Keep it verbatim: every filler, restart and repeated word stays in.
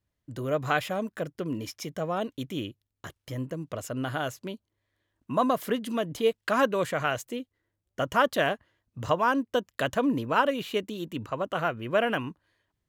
दूरभाषां कर्तुं निश्चितवान् इति अत्यन्तं प्रसन्नः अस्मि। मम ऴ्रिज् मध्ये कः दोषः अस्ति, तथा च भवान् तत् कथं निवारयिष्यति इति भवतः विवरणं